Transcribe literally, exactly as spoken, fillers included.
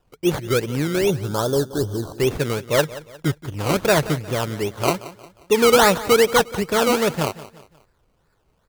इस गर्मी में हिमालय के हिल स्टेशनों पर इतना ट्रैफिक जाम देखा तो मेरे आश्चर्य का ठिकाना न था।